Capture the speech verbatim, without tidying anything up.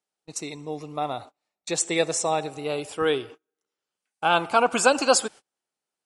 in Malden Manor, just the other side of the A three, and kind of presented us with